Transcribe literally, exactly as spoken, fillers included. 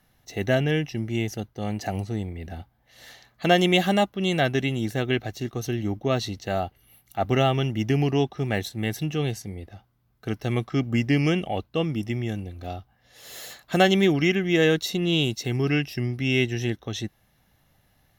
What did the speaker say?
제단을 준비했었던 장소입니다. 하나님이 하나뿐인 아들인 이삭을 바칠 것을 요구하시자 아브라함은 믿음으로 그 말씀에 순종했습니다. 그렇다면 그 믿음은 어떤 믿음이었는가? 하나님이 우리를 위하여 친히 제물을 준비해 주실 것이